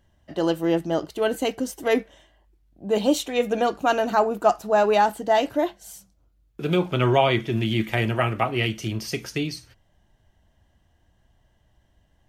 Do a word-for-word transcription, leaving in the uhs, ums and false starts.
delivery of milk. Do you want to take us through the history of the milkman and how we've got to where we are today, Chris? The milkman arrived in the U K in around about the eighteen sixties.